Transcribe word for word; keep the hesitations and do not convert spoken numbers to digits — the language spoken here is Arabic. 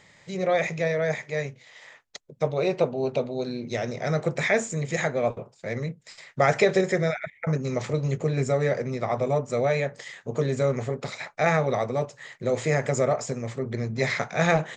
اديني رايح جاي رايح جاي. طب وايه، طب و- طب وال... يعني انا كنت حاسس ان في حاجه غلط، فاهمني. بعد كده ابتديت ان انا افهم ان المفروض ان كل زاويه، ان العضلات زوايا، وكل زاويه المفروض تاخد حقها، والعضلات لو فيها كذا رأس المفروض بنديها حقها.